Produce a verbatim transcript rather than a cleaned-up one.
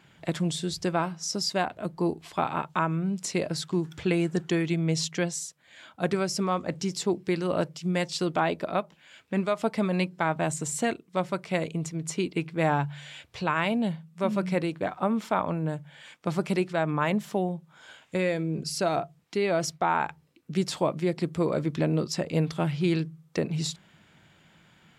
at hun synes, det var så svært at gå fra at amme til at skulle play the dirty mistress. Og det var som om, at de to billeder, de matchede bare ikke op. Men hvorfor kan man ikke bare være sig selv? Hvorfor kan intimitet ikke være plejende? Hvorfor mm. kan det ikke være omfavnende? Hvorfor kan det ikke være mindful? Øhm, så det er også bare, vi tror virkelig på, at vi bliver nødt til at ændre hele den historie.